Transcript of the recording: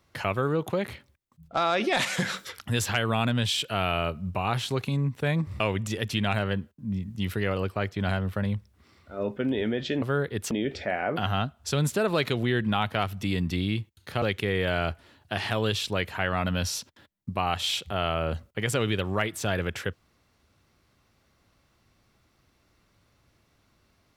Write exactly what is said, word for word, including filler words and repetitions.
cover real quick? Uh, yeah. This Hieronymus uh, Bosch looking thing. Oh, do, do you not have it? Do you forget what it looked like? Do you not have it in front of you? Open image and cover. It's a new tab. Uh huh. So instead of like a weird knockoff D and D, like a uh, a hellish like Hieronymus Bosch. Uh, I guess that would be the right side of a trip.